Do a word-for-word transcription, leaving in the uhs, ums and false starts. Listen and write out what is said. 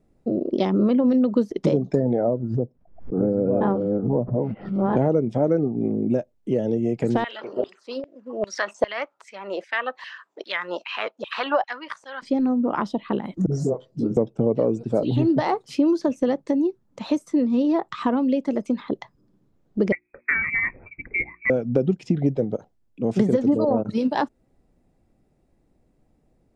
يعملوا منه جزء تاني. سيزون تاني، اه بالظبط. اه آه، هو هو هو فعلا فعلا. لا يعني كان فعلا في مسلسلات يعني فعلا يعني ح- حلوة قوي، خسارة فيها انهم بيبقوا عشر حلقات. بالظبط بالظبط، هو ده قصدي في فعلا. حين بقى في مسلسلات تانية تحس ان هي حرام ليه ثلاثين حلقة بجد، ده دول كتير جدا بقى، اللي هو فكرة بالذات اللي بيبقوا هو موجودين بقى